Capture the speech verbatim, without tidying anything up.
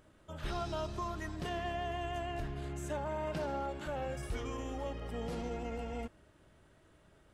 하나뿐인데 사랑할 수 없고